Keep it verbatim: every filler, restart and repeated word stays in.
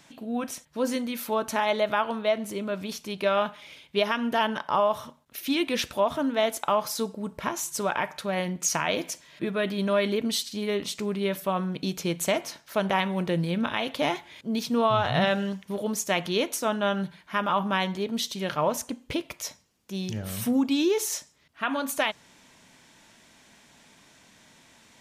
gut? Wo sind die Vorteile? Warum werden sie immer wichtiger? Wir haben dann auch viel gesprochen, weil es auch so gut passt zur aktuellen Zeit, über die neue Lebensstilstudie vom I T Z, von deinem Unternehmen, Eike. Nicht nur, mhm. ähm, worum es da geht, sondern haben auch mal einen Lebensstil rausgepickt. Die ja. Foodies haben uns da